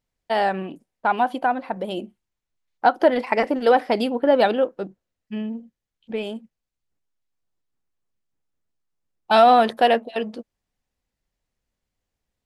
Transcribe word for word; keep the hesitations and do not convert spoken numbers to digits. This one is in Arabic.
أم، طعمها فيه طعم الحبهان. اكتر الحاجات اللي هو الخليج وكده بيعملوا. مم، بايه؟ اه، الكرك برضه.